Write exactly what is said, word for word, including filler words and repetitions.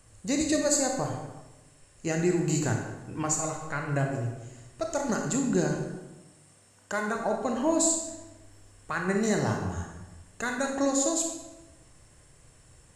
Jadi coba siapa yang dirugikan masalah kandang ini? Peternak juga. Kandang open house panennya lama, kandang close house